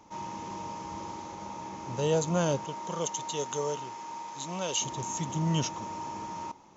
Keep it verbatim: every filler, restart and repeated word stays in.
да я знаю тут просто тебе говорю знаешь эту фигнюшку